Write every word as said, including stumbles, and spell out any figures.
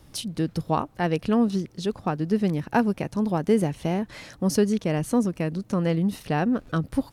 études de droit, avec l'envie, je crois, de devenir avocate en droit des affaires. On se dit qu'elle a sans aucun doute en elle une flamme, un, pour,